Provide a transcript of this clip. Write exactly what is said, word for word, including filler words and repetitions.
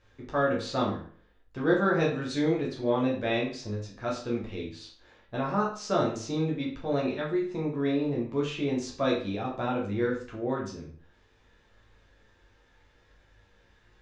part of summer. The river had resumed its wonted banks and its accustomed pace, and a hot sun seemed to be pulling everything green and bushy and spiky up out of the earth towards him.